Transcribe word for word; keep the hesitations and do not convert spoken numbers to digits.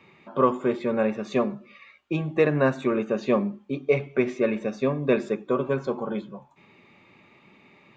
profesionalización, internacionalización y especialización del sector del socorrismo.